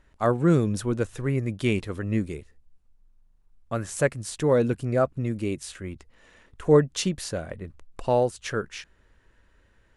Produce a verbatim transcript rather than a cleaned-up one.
Our rooms were the three in the gate over Newgate. On the second story, looking up Newgate Street, toward Cheapside and Paul's Church.